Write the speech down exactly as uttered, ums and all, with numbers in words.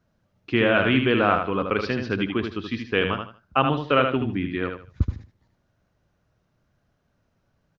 che ha rivelato la presenza di questo sistema, ha mostrato un video.